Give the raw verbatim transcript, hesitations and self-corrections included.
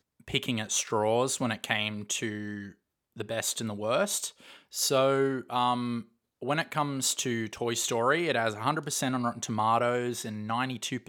picking at straws when it came to the best and the worst. So um, when it comes to Toy Story, it has one hundred percent on Rotten Tomatoes and ninety-two